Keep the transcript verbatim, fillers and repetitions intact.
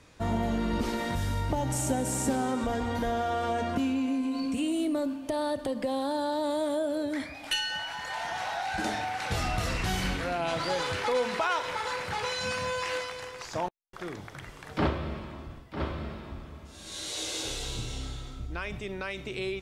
Pagsasama natin di magtatagal. Grabe. Tumpak! Song two. nineteen ninety-eight.